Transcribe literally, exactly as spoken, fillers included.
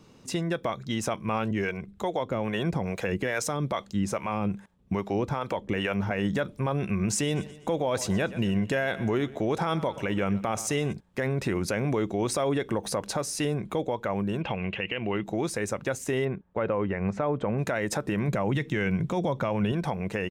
千一百二十萬元，高過舊年同期嘅三百二十萬。每股攤薄利潤係一蚊五仙，高過前一年嘅每股攤薄利潤八仙。經調整每股收益六十七仙，高過舊年同期嘅每股四十一仙。季度營收總計七點九億元，高過舊年同期